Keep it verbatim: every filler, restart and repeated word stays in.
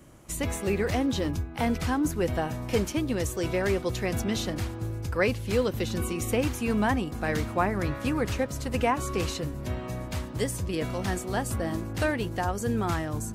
six liter engine and comes with a continuously variable transmission. Great fuel efficiency saves you money by requiring fewer trips to the gas station. This vehicle has less than thirty thousand miles.